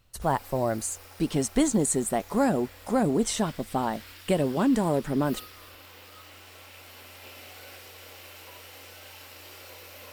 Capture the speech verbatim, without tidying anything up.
platforms, because businesses that grow, grow with Shopify. Get a one dollar per month